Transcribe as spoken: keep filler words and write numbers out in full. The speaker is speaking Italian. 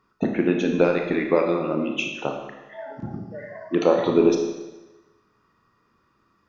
i più leggendari che riguardano la mia città. Il ratto delle